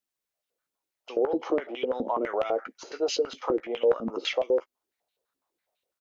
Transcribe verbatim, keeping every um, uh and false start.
The World Tribunal on Iraq, Citizens Tribunal and the Struggle